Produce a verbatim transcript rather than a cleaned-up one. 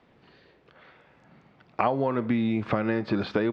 I want to be financially stable.